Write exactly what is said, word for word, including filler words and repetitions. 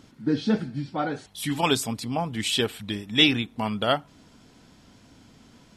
des chefs disparaissent. Suivant le sentiment du chef de l'Eric Manda,